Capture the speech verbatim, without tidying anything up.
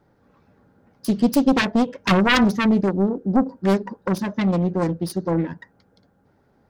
Txiki-txikitatik alboan izan ditugu guk geuk osatzen genituen pisu taulak.